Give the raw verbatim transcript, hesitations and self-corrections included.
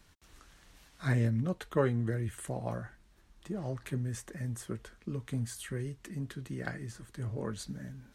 "I am not going very far," the alchemist answered, looking straight into the eyes of the horseman.